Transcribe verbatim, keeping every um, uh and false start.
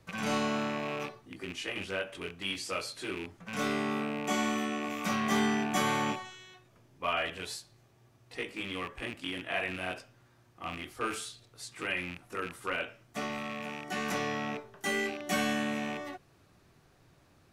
You can change that to a D sus two by just taking your pinky and adding that on the first string, third fret.